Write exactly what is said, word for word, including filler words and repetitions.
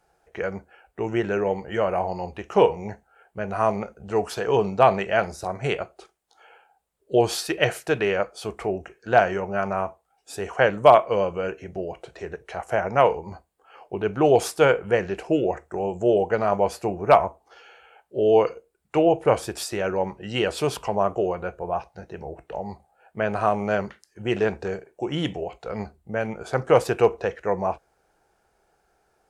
Då ville de göra honom till kung, men han drog sig undan i ensamhet. Och efter det så tog lärjungarna sig själva över i båt till Kafarnaum. Och det blåste väldigt hårt och vågorna var stora. Och då plötsligt ser de Jesus komma gående på vattnet emot dem. Men han eh, ville inte gå i båten. Men sen plötsligt upptäckte de att